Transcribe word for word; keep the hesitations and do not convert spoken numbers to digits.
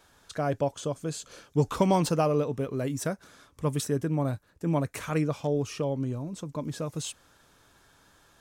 Sky box office. We'll come on to that a little bit later, but obviously I didn't want to didn't want to carry the whole show on my own, so I've got myself a